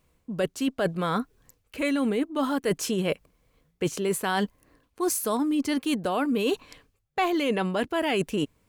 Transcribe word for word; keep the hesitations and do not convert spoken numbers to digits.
بچی پدما کھیلوں میں بہت اچھی ہے۔ پچھلے سال وہ سو میٹر کی دوڑ میں پہلے نمبر پر آئی تھی۔